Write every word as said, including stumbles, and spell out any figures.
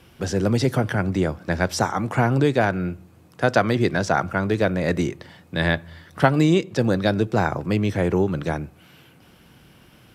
เปอร์เซ็นต์แล้วไม่ใช่ครั้งครั้งเดียวนะครับสามครั้งด้วยกันถ้าจำไม่ผิดนะสามครั้งด้วยกันในอดีตนะฮะครั้งนี้จะเหมือนกันหรือเปล่าไม่มีใครรู้เหมือนกัน